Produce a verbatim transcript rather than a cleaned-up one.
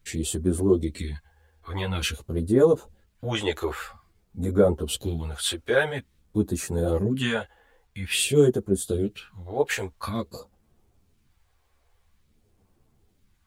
без логики вне наших пределов, узников, гигантов, скованных цепями, пыточные орудия, и все это предстает, в общем, как